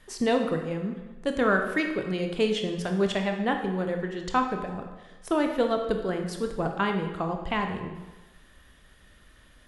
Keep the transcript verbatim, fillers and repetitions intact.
Just know, Graham, that there are frequently occasions on which I have nothing whatever to talk about, so I fill up the blanks with what I may call padding.